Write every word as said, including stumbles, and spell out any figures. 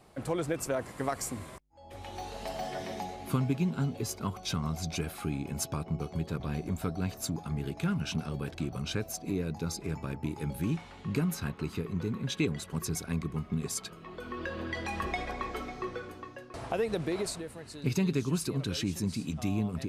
Ein tolles Netzwerk gewachsen. Von Beginn an ist auch Charles Jeffrey in Spartanburg mit dabei. Im Vergleich zu amerikanischen Arbeitgebern schätzt er, dass er bei B M W ganzheitlicher in den Entstehungsprozess eingebunden ist. Ich denke, der größte Unterschied sind die Ideen und die